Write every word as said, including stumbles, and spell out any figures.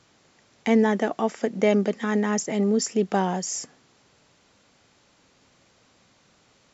another offered them bananas and muesli bars